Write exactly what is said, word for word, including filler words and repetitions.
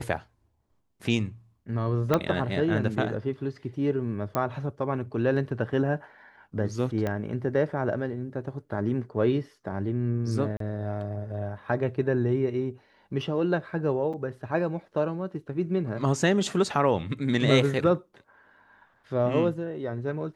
دافع فين ما هو بالظبط يعني انا حرفيا انا دافع. بيبقى فيه فلوس كتير مدفوعة على حسب طبعا الكلية اللي انت داخلها. بس بالظبط يعني انت دافع على امل ان انت تاخد تعليم كويس، تعليم بالظبط آه، حاجة كده اللي هي ايه، مش هقول لك حاجة واو بس حاجة محترمة تستفيد منها. ما هو هي مش فلوس حرام من ما الاخر. بالظبط. فهو امم زي يعني زي ما قلت